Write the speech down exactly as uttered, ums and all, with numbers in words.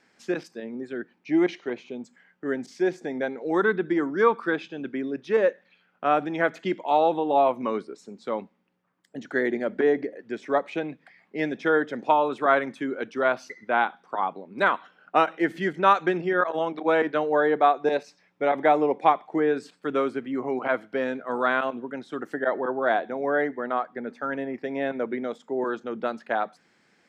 insisting, these are Jewish Christians who are insisting that in order to be a real Christian, to be legit, uh, then you have to keep all the law of Moses. And so it's creating a big disruption in the church, and Paul is writing to address that problem. Now, uh, if you've not been here along the way, don't worry about this, but I've got a little pop quiz for those of you who have been around. We're going to sort of figure out where we're at. Don't worry, we're not going to turn anything in. There'll be no scores, no dunce caps.